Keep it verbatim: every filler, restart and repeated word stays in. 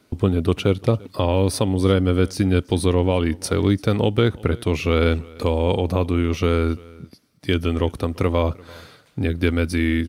úplne do čerta. A samozrejme vedci nepozorovali celý ten obeh, pretože to odhadujú, že jeden rok tam trvá niekde medzi